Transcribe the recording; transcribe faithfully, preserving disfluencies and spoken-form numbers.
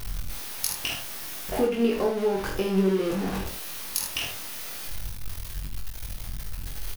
Kudni owuok e olemo